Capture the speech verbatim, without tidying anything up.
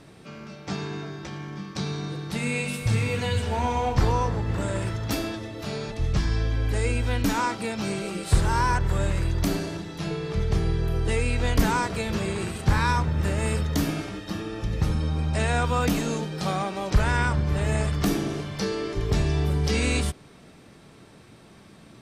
These feelings won't go away. They even knocking me sideways. They even knocking me out there. Whenever you come around there.